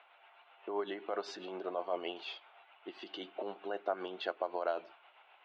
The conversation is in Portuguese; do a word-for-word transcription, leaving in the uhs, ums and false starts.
Eu olhei para o cilindro novamente e fiquei completamente apavorado.